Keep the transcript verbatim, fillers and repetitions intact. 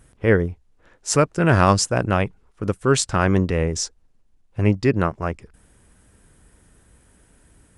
Harry slept in a house that night for the first time in days, and he did not like it.